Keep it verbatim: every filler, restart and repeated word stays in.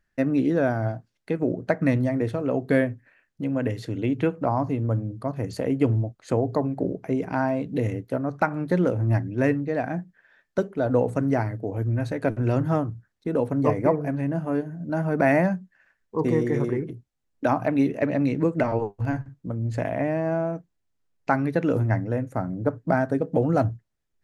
Em nghĩ là cái vụ tách nền như anh đề xuất là ok, nhưng mà để xử lý trước đó thì mình có thể sẽ dùng một số công cụ a i để cho nó tăng chất lượng hình ảnh lên cái đã. Tức là độ phân giải của hình nó sẽ cần lớn hơn, chứ độ phân giải Ok, gốc em thấy nó hơi nó hơi bé. ok, ok, hợp lý. Thì đó, em nghĩ em em nghĩ bước đầu ha, mình sẽ tăng cái chất lượng hình ảnh lên khoảng gấp ba tới gấp bốn lần.